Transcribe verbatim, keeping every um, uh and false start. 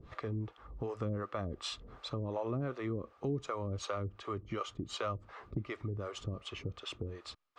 second or thereabouts. So I'll allow the auto I S O to adjust itself to give me those types of shutter speeds.